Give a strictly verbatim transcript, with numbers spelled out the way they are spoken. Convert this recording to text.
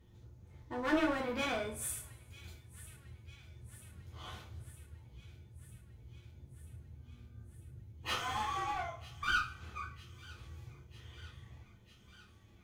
I wonder what it is.